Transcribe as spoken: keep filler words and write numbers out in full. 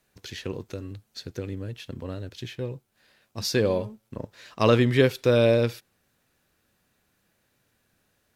Přišel o ten světelný meč, nebo ne, nepřišel? Asi jo, no. Ale vím, že v té...